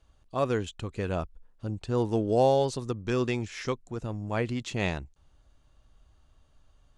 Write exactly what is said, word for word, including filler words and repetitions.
Others took it up until the walls of the building shook with a mighty chant.